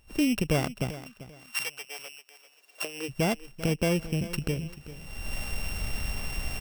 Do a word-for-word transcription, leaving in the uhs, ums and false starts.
Think about that. And with that, they both went to bed.